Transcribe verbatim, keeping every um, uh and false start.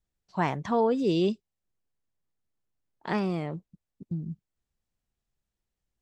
Khoản thôi gì? À, ừ.